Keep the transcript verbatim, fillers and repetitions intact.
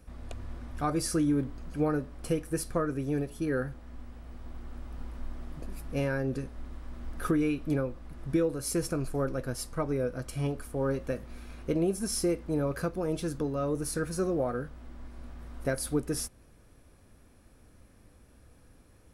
Obviously you would want to take this part of the unit here and create, you know, build a system for it, like a probably a, a tank for it, that it needs to sit, you know, a couple inches below the surface of the water. That's what this